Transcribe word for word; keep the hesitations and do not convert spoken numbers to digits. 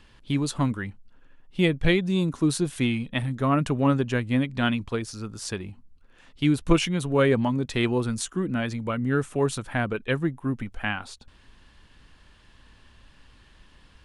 He was hungry. He had paid the inclusive fee and had gone into one of the gigantic dining places of the city. He was pushing his way among the tables and scrutinizing by mere force of habit every group he passed.